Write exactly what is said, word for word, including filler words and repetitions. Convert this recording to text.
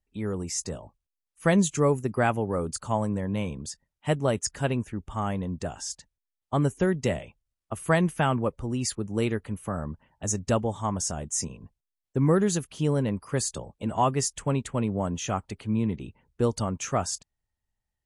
eerily still. Friends drove the gravel roads calling their names, headlights cutting through pine and dust. On the third day, a friend found what police would later confirm as a double homicide scene. The murders of Keelan and Crystal in August twenty twenty-one shocked a community built on trust